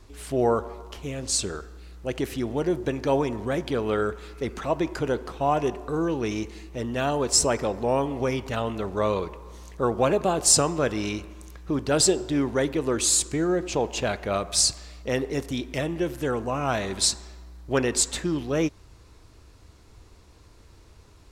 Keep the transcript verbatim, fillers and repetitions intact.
for cancer. Like if you would have been going regular, they probably could have caught it early, and now it's like a long way down the road. Or what about somebody who doesn't do regular spiritual checkups, and at the end of their lives, when it's too late,